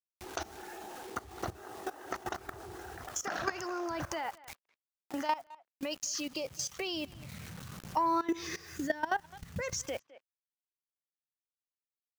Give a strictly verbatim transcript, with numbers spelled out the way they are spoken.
Stop wiggling like that. And that makes you get speed on the ripstick.